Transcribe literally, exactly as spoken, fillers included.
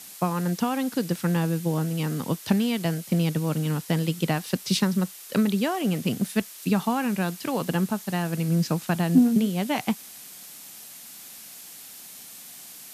barnen tar en kudde från övervåningen och tar ner den till nedervåningen och att den ligger där. För det känns som att ja, men det gör ingenting. För jag har en röd tråd och den passar även i min soffa där mm. nere.